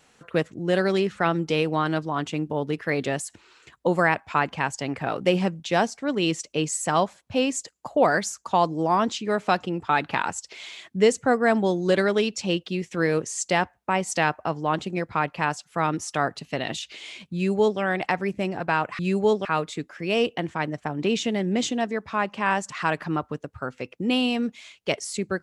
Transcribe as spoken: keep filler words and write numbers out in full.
with literally from day one of launching Boldly Courageous over at Podcast and Co. They have just released a self-paced course called Launch Your Fucking Podcast. This program will literally take you through step by step of launching your podcast from start to finish. You will learn everything about you will how to create and find the foundation and mission of your podcast, how to come up with the perfect name, get super